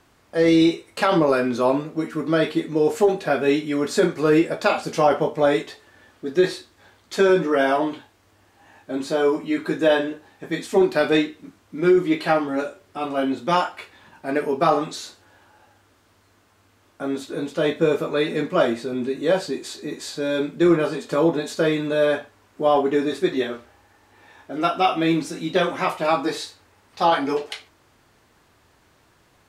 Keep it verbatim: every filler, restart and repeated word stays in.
a camera lens on, which would make it more front heavy, you would simply attach the tripod plate with this turned round, and so you could then, if it's front heavy, move your camera and lens back and it will balance and, and stay perfectly in place. And yes, it's, it's um, doing as it's told, and it's staying there while we do this video. And that, that means that you don't have to have this tightened up